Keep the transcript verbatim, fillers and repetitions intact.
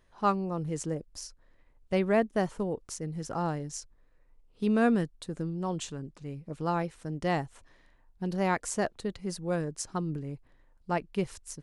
hung on his lips. They read their thoughts in his eyes. He murmured to them nonchalantly of life and death, and they accepted his words humbly, like gifts of